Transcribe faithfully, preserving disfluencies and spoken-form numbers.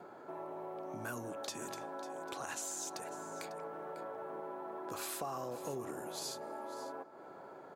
melted plastic, the foul odors